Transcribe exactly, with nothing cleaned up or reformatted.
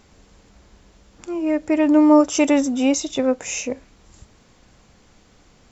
я передумала через десять вообще